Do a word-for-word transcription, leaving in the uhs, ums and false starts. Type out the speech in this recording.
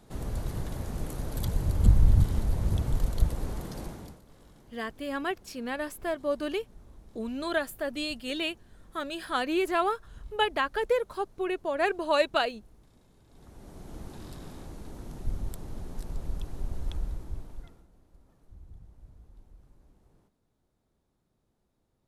রাতে আমার চেনা রাস্তার বদলে অন্য রাস্তা দিয়ে গেলে আমি হারিয়ে যাওয়া বা ডাকাতের খপ্পরে পড়ার ভয় পাই।